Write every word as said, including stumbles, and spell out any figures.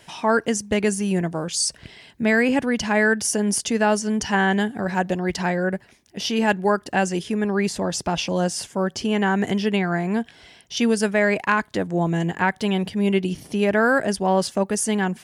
heart as big as the universe. Mary had retired since two thousand ten, or had been retired. She had worked as a human resource specialist for T and M Engineering. She was a very active woman, acting in community theater, as well as focusing on